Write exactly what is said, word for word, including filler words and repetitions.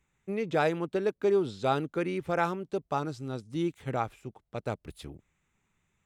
پننہِ جایہِ مُتعلِق کٔرِو زانٛکٲری فراہم تہٕ پانَس نزدیٖک ہیڈ آفسُک پتاہ پرٛژھِو۔